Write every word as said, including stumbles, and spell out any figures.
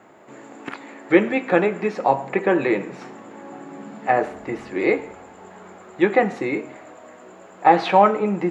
When we connect this optical lens as this way, you can see as shown in this